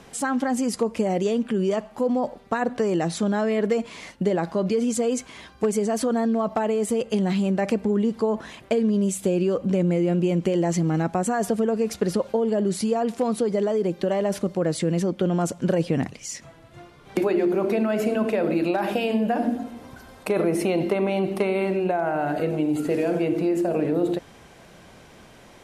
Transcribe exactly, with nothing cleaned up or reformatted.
San Francisco quedaría incluida como parte de la zona verde de la COP dieciséis, pues esa zona no aparece en la agenda que publicó el Ministerio de Medio Ambiente la semana pasada. Esto fue lo que expresó Olga Lucía Alfonso, ella es la directora de las corporaciones autónomas regionales. Pues yo creo que no hay sino que abrir la agenda que recientemente la, el Ministerio de Ambiente y Desarrollo Sostenible